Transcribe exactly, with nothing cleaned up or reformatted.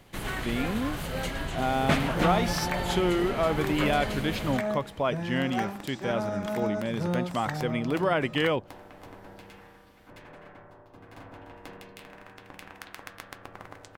Um, race two over the uh, traditional Cox Plate journey of two thousand forty metres, a benchmark seventy. Liberator Girl.